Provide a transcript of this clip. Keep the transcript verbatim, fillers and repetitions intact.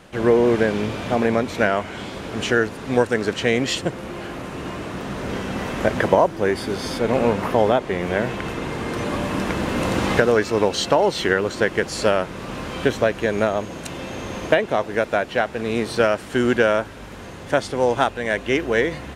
The road in how many months now? I'm sure more things have changed. That kebab place is, I don't recall that being there. Got all these little stalls here. Looks like it's uh, just like in um, Bangkok. We got that Japanese uh, food uh, festival happening at Gateway.